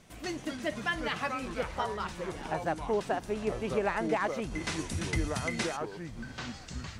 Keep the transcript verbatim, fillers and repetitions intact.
بنت بتتمنى حبيبي تطلع فيها. اذا بتوثق فيي بتيجي لعندي عشي. بتيجي لعندي عشي.